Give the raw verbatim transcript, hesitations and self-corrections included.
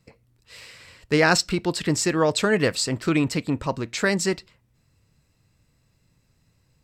They asked people to consider alternatives, including taking public transit